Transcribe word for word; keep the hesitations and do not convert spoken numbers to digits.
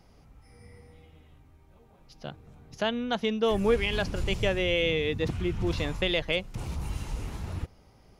Está. Están haciendo muy bien la estrategia de, de split push en C L G.